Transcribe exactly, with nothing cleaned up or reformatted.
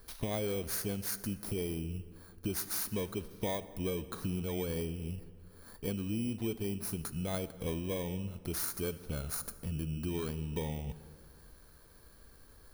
Fire of sense decay, this smoke of thought blow clean away, and leave with ancient night alone the steadfast and enduring bone.